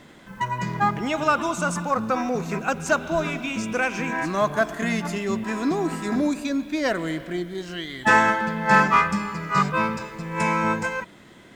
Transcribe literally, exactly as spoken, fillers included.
Не в ладу со спортом Мухин, от запоя весь дрожит. Но к открытию пивнухи Мухин первый прибежит.